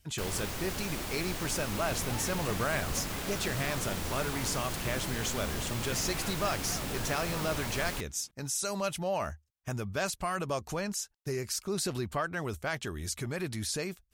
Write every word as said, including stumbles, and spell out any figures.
at fifty to eighty percent less than similar brands. Get your hands on buttery soft cashmere sweaters from just sixty bucks, Italian leather jackets, and so much more. And the best part about Quince, they exclusively partner with factories committed to safe,